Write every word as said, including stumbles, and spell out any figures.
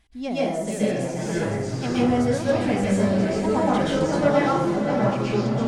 Yes, yes, yes. And when this